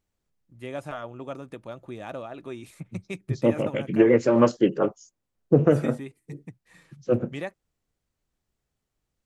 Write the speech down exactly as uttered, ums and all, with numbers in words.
Llegas a un lugar donde te puedan cuidar o algo y te tiras a una cama. Llegues a un hospital. Sí, sí. Mira